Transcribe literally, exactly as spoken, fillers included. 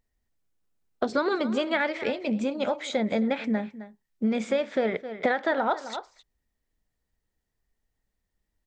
اصل هما مديني، عارف ايه، مديني اوبشن ان احنا نسافر تلاتة العصر